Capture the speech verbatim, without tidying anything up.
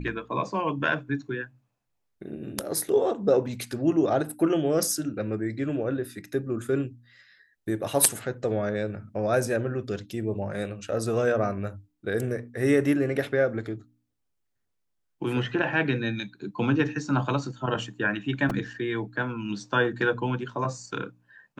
كده، خلاص اقعد بقى في بيتكم يعني. مم، اصل هو بقوا بيكتبوا له، عارف كل ممثل لما بيجي له مؤلف يكتب له الفيلم بيبقى حاصره في حتة معينة، او عايز يعمل له تركيبة معينة مش عايز يغير عنها، لان هي دي اللي نجح بيها قبل كده. والمشكله حاجه ان إن الكوميديا تحس انها خلاص اتهرشت، يعني في كام افيه وكام ستايل كده كوميدي خلاص